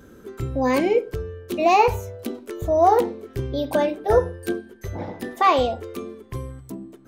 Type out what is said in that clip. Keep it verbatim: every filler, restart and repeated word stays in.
one plus four equal to five.